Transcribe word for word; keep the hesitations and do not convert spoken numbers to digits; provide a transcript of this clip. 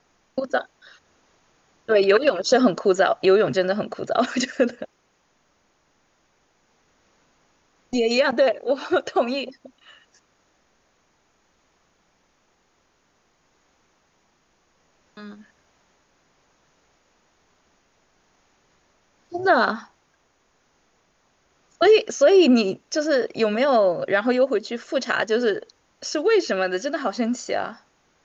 枯燥。对，游泳是很枯燥，游泳真的很枯燥，我觉得也一样。对，我同意。嗯，真的。所以，所以你就是有没有，然后又回去复查，就是是为什么的？真的好神奇啊！